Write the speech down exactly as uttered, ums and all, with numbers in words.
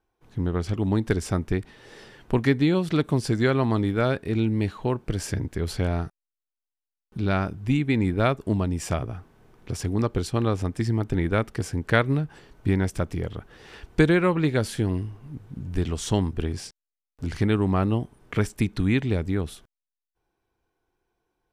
que me parece algo muy interesante, porque Dios le concedió a la humanidad el mejor presente, o sea, la divinidad humanizada. La segunda persona de la Santísima Trinidad que se encarna viene a esta tierra. Pero era obligación de los hombres, del género humano, restituirle a Dios.